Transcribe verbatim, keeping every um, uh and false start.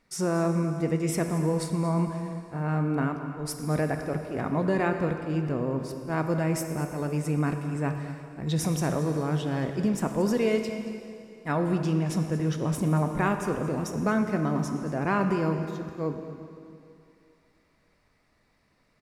V deväťdesiatom ôsmom na post redaktorky a moderátorky do spravodajstva televízie Markíza. Takže som sa rozhodla, že idem sa pozrieť a uvidím. Ja som vtedy už vlastne mala prácu, robila som v banke, mala som teda rádio, všetko